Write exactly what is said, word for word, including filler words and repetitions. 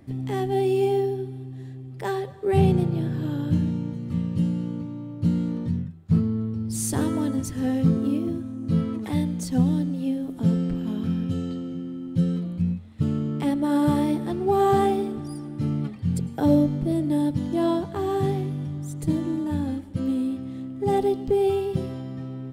Ever you got rain in your heart, someone has hurt you and torn you apart. Am I unwise to open up your eyes to love me? Let it be.